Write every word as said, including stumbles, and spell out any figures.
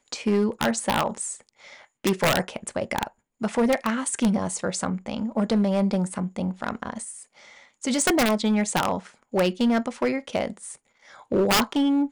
to ourselves before our kids wake up, before they're asking us for something or demanding something from us. So just imagine yourself waking up before your kids, walking